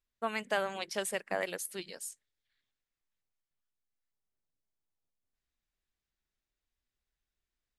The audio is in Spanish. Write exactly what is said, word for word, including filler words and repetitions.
comentado mucho acerca de los tuyos.